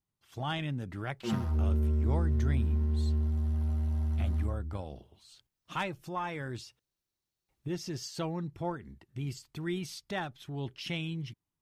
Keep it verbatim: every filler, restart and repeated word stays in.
flying in the direction of your dreams and your goals. High flyers, this is so important. These three steps will change